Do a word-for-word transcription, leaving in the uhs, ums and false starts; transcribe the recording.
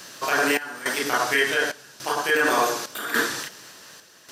පරිණාමයේ තත්ත්වයට පත් වෙන බව